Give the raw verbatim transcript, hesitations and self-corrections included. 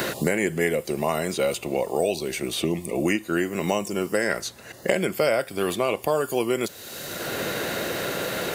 Many had made up their minds as to what roles they should assume a week or even a month in advance. And in fact, there was not a particle of innocence